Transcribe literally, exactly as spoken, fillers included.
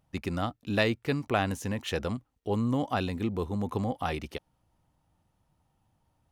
ബാധിക്കുന്ന ലൈക്കൺ പ്ലാനസിന് ക്ഷതം ഒന്നോ അല്ലെങ്കിൽ ബഹുമുഖമോ ആയിരിക്കാം.